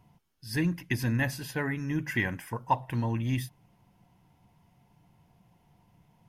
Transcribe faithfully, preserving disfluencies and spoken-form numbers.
Zinc is a necessary nutrient for optimal yeast.